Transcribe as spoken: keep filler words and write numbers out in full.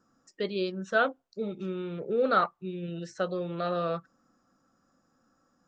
Esperienza, u mhmm, una, mhmm, è stato una